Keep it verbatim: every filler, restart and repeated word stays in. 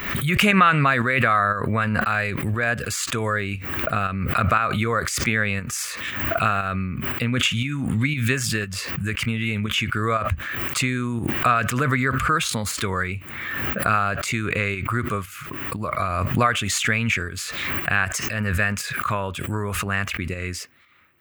You came on my radar when I read a story um, about your experience um, in which you revisited the community in which you grew up to uh, deliver your personal story uh, to a group of uh, largely strangers at an event called Rural Philanthropy Days.